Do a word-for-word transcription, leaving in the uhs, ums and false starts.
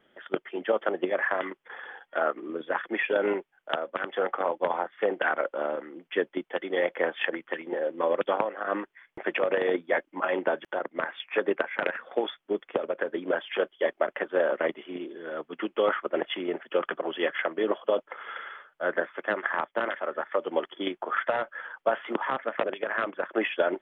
صد و پنجاه تن دیگر هم زخمی شدن و همچنان که آگاه هستند در جدیدترین یکی از شدیدترین موردها هم انفجار یک مین در, در مسجد در شهر خوست بود که البته در این مسجد یک مرکز رایدهی وجود داشت و در نتیجه انفجار که روز یکشنبه رخ داد دست کم هفده نفر از افراد ملکی کشته و سی و هفت نفر دیگر هم زخمی شدند.